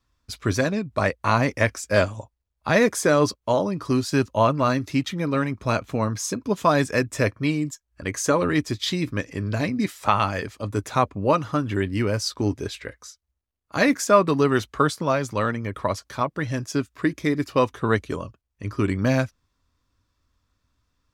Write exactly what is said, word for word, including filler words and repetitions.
is presented by I X L. I X L's all-inclusive online teaching and learning platform simplifies EdTech needs and accelerates achievement in ninety-five of the top one hundred U S school districts. I X L delivers personalized learning across a comprehensive pre-K through twelve curriculum, including math,